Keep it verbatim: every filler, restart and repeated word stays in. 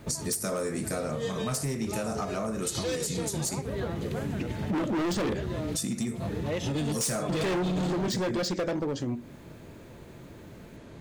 estaba dedicada, bueno, más que dedicada, hablaba de los campesinos en sí. No, no lo sabía. Sí, tío. O sea, que la música clásica tampoco sé.